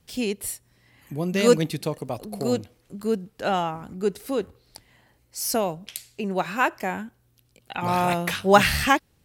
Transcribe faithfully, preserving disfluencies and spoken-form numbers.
kids. One day good, I'm going to talk about corn. Good, good, uh, good food. So in Oaxaca, uh, Oaxaca. Oaxaca